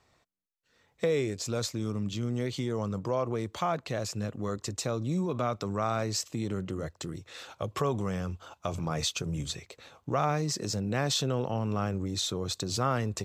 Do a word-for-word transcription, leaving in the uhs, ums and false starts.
Hey, it's Leslie Odom Junior here on the Broadway Podcast Network to tell you about the Rise Theater Directory, a program of Maestra Music. Rise is a national online resource designed to